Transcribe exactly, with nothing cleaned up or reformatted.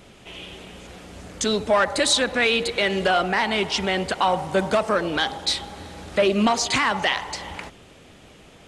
To participate in the management of the government. They must have that.